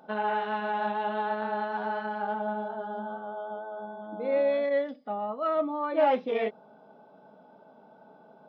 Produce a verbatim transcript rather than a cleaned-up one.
빌사와 모야시